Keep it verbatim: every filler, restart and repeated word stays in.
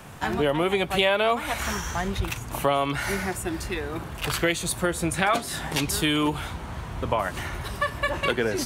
We are moving a piano from we have some too. this gracious person's house into the barn. Look at this.